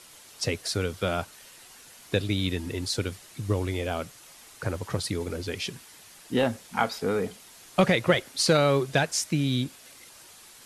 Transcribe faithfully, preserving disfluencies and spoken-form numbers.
take sort of uh, the lead in, in sort of rolling it out kind of across the organization? Yeah, absolutely. Okay, great. So that's the